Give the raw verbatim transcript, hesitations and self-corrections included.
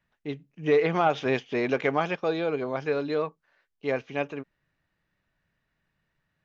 Y de- es más, este, lo que más le jodió, lo que más le dolió, que al final